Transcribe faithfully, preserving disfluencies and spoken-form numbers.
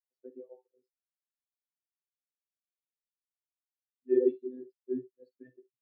was bei dir auch ist. Nötig ist, Bildnis, Bildnis.